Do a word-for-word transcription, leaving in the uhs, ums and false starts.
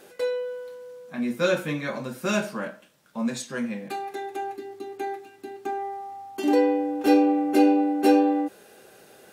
and your third finger on the third fret on this string here.